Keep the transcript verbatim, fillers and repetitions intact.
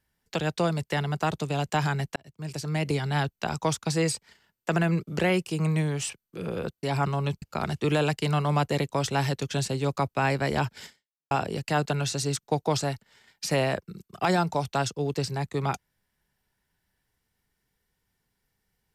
toimittajana mä tartun vielä tähän, että, että miltä se media näyttää, koska siis tämmöinen breaking news, tiahan on nytkaan, että Ylelläkin on omat erikoislähetyksensä joka päivä ja, ja, ja käytännössä siis koko se, se ajankohtaisuutisnäkymä